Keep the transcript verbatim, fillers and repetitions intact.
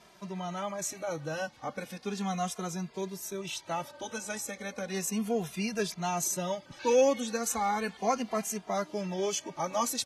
do Manaus Mais Cidadã, a Prefeitura de Manaus trazendo todo o seu staff, todas as secretarias envolvidas na ação, todos dessa área podem participar conosco. A nossa